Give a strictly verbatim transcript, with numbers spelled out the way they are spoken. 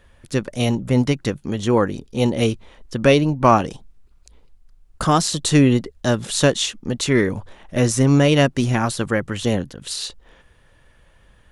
and vindictive majority in a debating body constituted of such material as then made up the House of Representatives.